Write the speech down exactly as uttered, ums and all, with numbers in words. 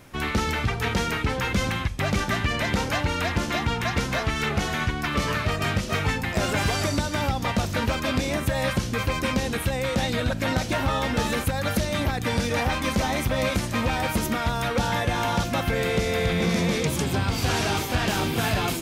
You're fifteen minutes late and you're looking like you're homeless. Instead of saying hi to the happiest guy in space, he wipes a smile right off my face. Cause I'm fed up, fed up, fed up.